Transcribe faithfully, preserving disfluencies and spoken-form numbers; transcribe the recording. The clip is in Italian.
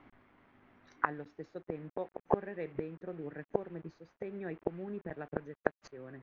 Allo stesso tempo occorrerebbe introdurre forme di sostegno ai comuni per la progettazione.